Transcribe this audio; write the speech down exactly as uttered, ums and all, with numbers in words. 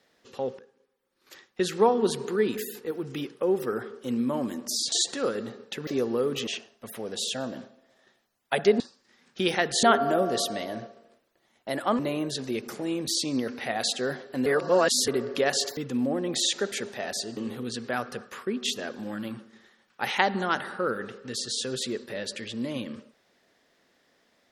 pulpit. His role was brief. It would be over in moments. Stood to read theologian before the sermon. I didn't. He had not know this man, and on the names of the acclaimed senior pastor and their well-cited guest read the morning scripture passage, and who was about to preach that morning, I had not heard this associate pastor's name.